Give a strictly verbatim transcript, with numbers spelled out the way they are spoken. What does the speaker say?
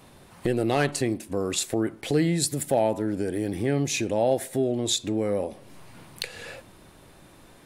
In the nineteenth verse, for it pleased the Father that in him should all fullness dwell.